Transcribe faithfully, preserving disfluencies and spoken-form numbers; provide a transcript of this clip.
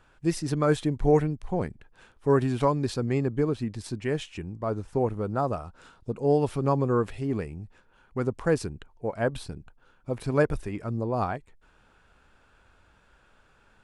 This is a most important point, for it is on this amenability to suggestion by the thought of another that all the phenomena of healing, whether present or absent, of telepathy and the like,